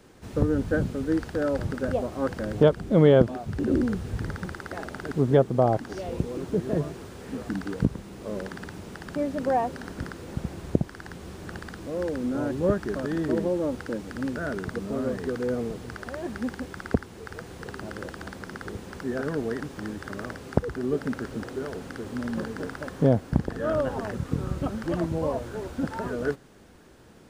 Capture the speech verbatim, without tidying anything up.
So we're going to transfer these cells to that yeah. box. Okay. Yep, and we have, we've got the box. Yeah, oh. Here's the brush. Oh, nice. Oh, look at these. Oh, hold on a second. That is before nice. Go down. Yeah, they were waiting for you to come out. They're looking for some cells. No yeah. Yeah. Oh. Give me more. Yeah,